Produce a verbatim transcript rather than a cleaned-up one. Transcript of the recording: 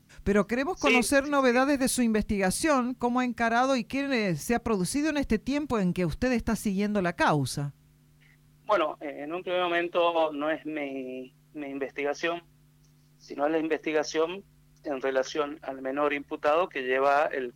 Pero queremos conocer sí. novedades de su investigación, cómo ha encarado y qué se ha producido en este tiempo en que usted está siguiendo la causa. Bueno, en un primer momento no es mi, mi investigación, sino la investigación en relación al menor imputado que lleva el